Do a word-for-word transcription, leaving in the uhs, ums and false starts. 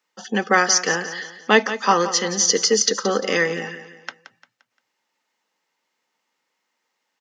Nebraska Micropolitan Statistical Area.